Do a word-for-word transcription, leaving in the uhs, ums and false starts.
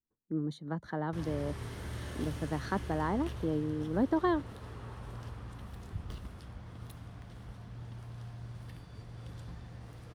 עם משאבת חלב בכזה אחת בלילה, כי הוא לא התעורר.